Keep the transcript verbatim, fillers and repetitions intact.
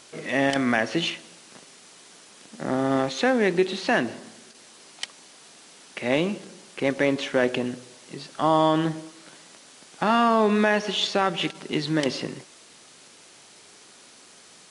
a message. Uh, so we're good to send. Okay, campaign tracking is on. Oh, message subject is missing.